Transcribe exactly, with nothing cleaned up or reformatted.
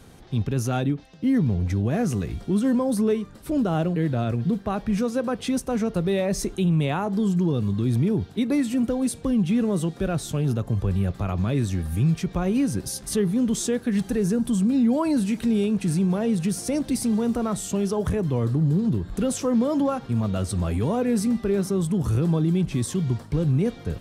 Empresário e irmão de Wesley, os irmãos Lay fundaram e herdaram do Papi José Batista J B S em meados do ano dois mil e desde então expandiram as operações da companhia para mais de vinte países, servindo cerca de trezentos milhões de clientes em mais de cento e cinquenta nações ao redor do mundo, transformando-a em uma das maiores empresas do ramo alimentício do planeta.